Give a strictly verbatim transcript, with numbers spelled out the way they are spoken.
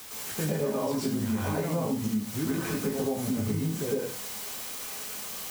Er hat also die Heimat und die wirklich betroffenen Behinderte